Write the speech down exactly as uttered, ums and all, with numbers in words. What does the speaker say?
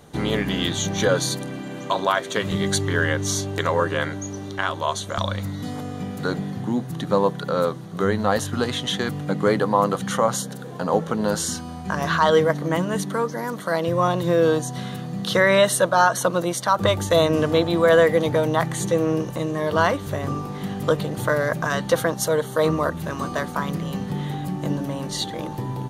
Community is just a life-changing experience in Oregon at Lost Valley. The group developed a very nice relationship, a great amount of trust and openness. I highly recommend this program for anyone who's curious about some of these topics and maybe where they're going to go next in, in their life, and looking for a different sort of framework than what they're finding in the mainstream.